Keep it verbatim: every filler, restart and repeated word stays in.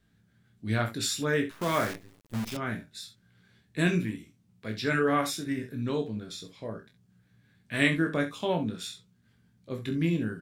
We have to slay pride in giants, envy by generosity and nobleness of heart, anger by calmness of demeanor